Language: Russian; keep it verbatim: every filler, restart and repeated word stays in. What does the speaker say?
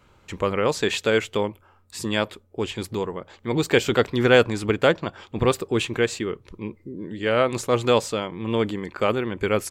очень понравился. Я считаю, что он снят очень здорово. Не могу сказать, что как невероятно изобретательно, но просто очень красиво. Я наслаждался многими кадрами операции